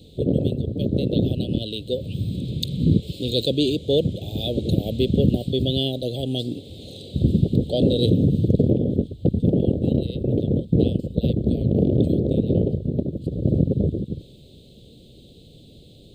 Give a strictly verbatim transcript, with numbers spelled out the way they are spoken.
Domingo parte daghan ang mga ligo. Ni kagabi ipod, ah grabe po na po mga daghang mag kuan diri. Diri lifeguard duty lang.